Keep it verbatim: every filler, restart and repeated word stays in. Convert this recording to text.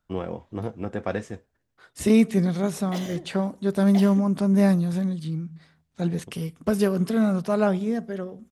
nuevo, ¿no, no te parece? Sí, tienes razón. De hecho, yo también llevo un montón de años en el gym. Tal vez que, pues llevo entrenando toda la vida, pero